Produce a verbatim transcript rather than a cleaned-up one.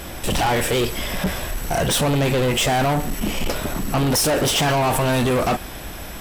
photography. I just want to make a new channel. I'm going to start this channel off. I'm going to do up